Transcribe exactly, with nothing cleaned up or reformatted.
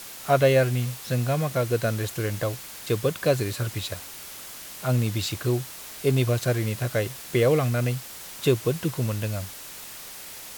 आदायारनि जोंगा-मागा गोदान रेस्टुरेन्टआव जोबोद गाज्रि सारभिसआ। आंनि बिसिखौ एनिभार्सारिनि थाखाय बेयाव लांनानै जोबोद दुखु मोनदों आं।